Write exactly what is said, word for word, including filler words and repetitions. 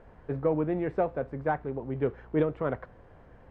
is go within yourself. That's exactly what we do. We don't try to